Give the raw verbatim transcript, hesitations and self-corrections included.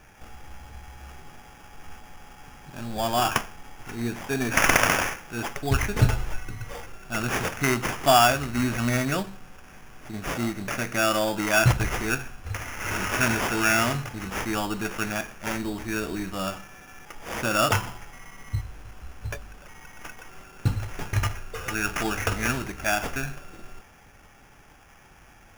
And voila, we have finished this portion. Now this is page five of the user manual. You can see, you can check out all the aspects here. You can turn this around, you can see all the different angles here that we've uh, set up. Later portion here with the caster.